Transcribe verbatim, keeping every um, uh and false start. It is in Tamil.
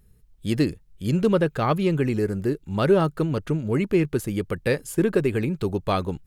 இது இந்து மதக் காவியங்களிலிருந்து மறுஆக்கம் மற்றும் மொழிபெயர்ப்பு செய்யப்பட்ட சிறுகதைகளின் தொகுப்பாகும்.